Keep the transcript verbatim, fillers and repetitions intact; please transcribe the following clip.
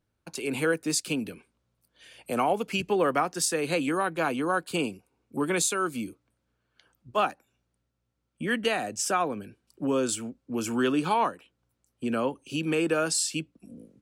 to inherit this kingdom. And all the people are about to say, hey, you're our guy, you're our king, we're going to serve you. But your dad, Solomon, was was really hard. You know, he made us, he